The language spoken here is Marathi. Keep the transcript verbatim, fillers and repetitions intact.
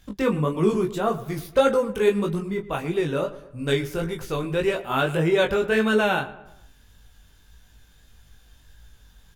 ते मंगळुरूच्या विस्टाडोम ट्रेनमधून मी पाहिलेलं नैसर्गिक सौंदर्य आजही आठवतंय मला.